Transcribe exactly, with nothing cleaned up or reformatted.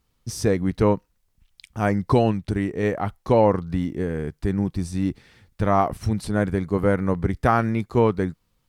in seguito a incontri e accordi eh, tenutisi tra funzionari del governo britannico, del